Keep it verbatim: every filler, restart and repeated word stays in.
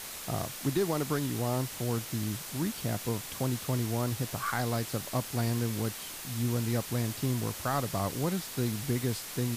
Uh, we did want to bring you on for the recap of twenty twenty-one, hit the highlights of Upland and what you and the Upland team were proud about. What is the biggest thing